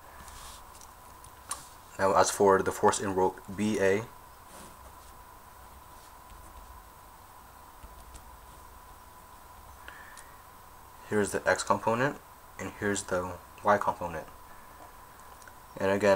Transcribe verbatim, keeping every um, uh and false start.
Now as for the force invoke B A, here's the X component and here's the Y component. And again,